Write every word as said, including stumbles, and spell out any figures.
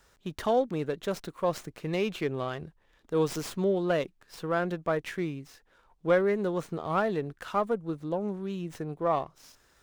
He told me that just across the Canadian line there was a small lake surrounded by trees, wherein there was an island covered with long reeds and grass.